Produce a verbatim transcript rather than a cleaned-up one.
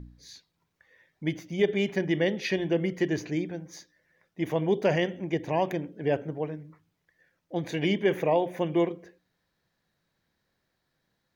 Mit dir beten die Menschen in der Mitte des Lebens, die von Mutterhänden getragen werden wollen. Unsere liebe Frau von Lourdes,